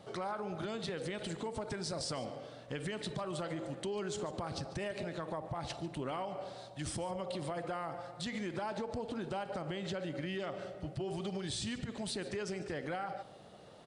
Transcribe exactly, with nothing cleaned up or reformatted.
Claro, um grande evento de confraternização, evento para os agricultores, com a parte técnica, com a parte cultural, de forma que vai dar dignidade e oportunidade também de alegria para o povo do município e com certeza integrar